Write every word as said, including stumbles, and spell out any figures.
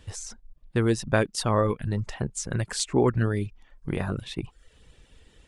There is about sorrow an intense and extraordinary reality.